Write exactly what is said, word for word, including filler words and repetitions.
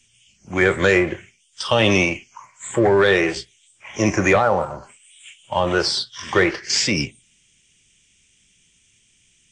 we have made tiny forays into the island on this great sea.